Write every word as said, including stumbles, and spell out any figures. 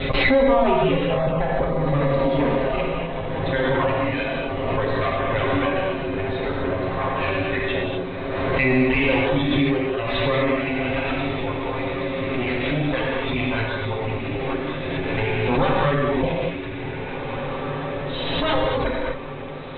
Terrible idea. That's what we're going to hear. Terrible idea. First off, the government minister for the comment fiction. And they don't keep you with us running. What are you